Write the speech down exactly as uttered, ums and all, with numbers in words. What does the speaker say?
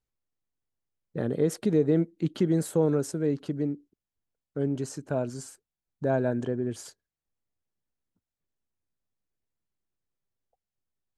Yani eski dediğim iki bin sonrası ve iki bin öncesi tarzı değerlendirebilirsin.